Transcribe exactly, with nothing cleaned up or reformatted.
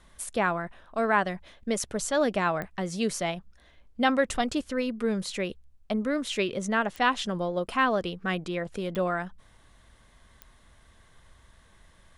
Gower, or rather, Miss Priscilla Gower, as you say. Number twenty-three Broome Street. And Broome Street is not a fashionable locality, my dear Theodora.